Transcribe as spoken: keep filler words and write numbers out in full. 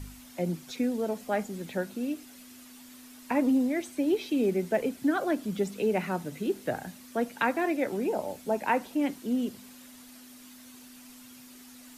and two little slices of turkey, I mean, you're satiated, but it's not like you just ate a half a pizza. Like, I gotta get real. Like, I can't eat